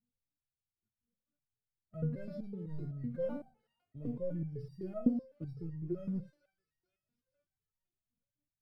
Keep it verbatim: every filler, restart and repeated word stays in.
En cas de no haver-n'hi cap, l'acord inicial esdeviurà definitiu.